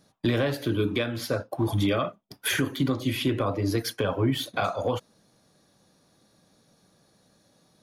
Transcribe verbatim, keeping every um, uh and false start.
Les restes de Gamsa-Kourdia furent identifiés par des experts russes à Rostov.